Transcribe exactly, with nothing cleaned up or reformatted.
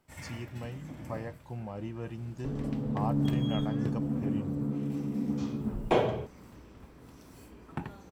சீர்மை பயக்கும் அறிவறிந்து ஆற்றின் அடங்கப் பெறின்.